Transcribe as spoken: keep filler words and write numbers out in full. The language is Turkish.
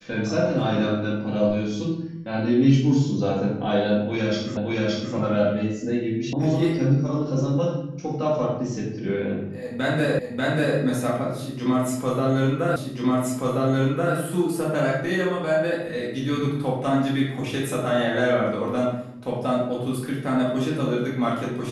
Yani zaten ailenden para alıyorsun. Yani mecbursun zaten ailen o yaşta o yaşta sana vermeyesine gibi bir şey. Ama o zaman Peki kendi paranı kazanmak çok daha farklı hissettiriyor yani. e, ben de ben de mesela pa- şey, cumartesi pazarlarında şey, cumartesi pazarlarında su satarak değil ama ben de e, gidiyorduk, toptancı bir poşet satan yerler vardı. Oradan toptan otuz kırk tane poşet alırdık, market